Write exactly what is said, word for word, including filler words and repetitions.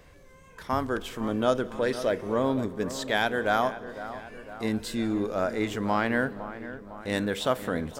converts from another place like Rome who've been scattered out into uh, Asia Minor, and they're suffering.